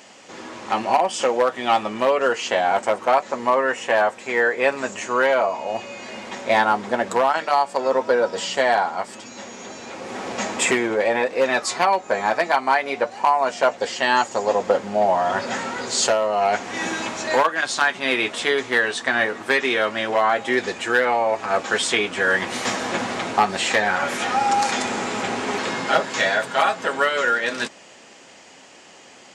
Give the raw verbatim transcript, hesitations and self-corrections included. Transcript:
I'm also working on the motor shaft. I've got the motor shaft here in the drill, and I'm going to grind off a little bit of the shaft to, and, it, and it's helping. I think I might need to polish up the shaft a little bit more. So uh, Organist nineteen eighty-two here is going to video me while I do the drill uh, procedure on the shaft. Okay, I've got the rotor in the